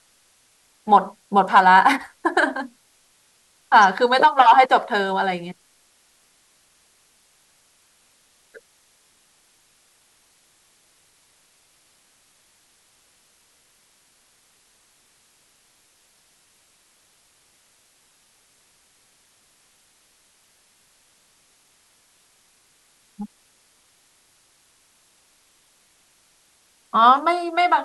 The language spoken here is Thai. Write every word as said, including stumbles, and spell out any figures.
หมดหมดภาระค่ะคือไม่ต้องรอให้จบเทอมอะไรเงี้ยอ๋อไม่ไม่บัง